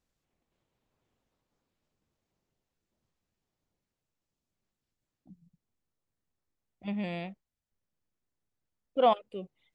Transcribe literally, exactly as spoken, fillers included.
Uhum. Pronto.